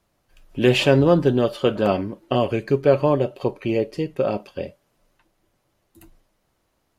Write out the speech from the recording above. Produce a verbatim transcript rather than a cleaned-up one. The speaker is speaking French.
Les chanoines de Notre-Dame en récupéreront la propriété peu après.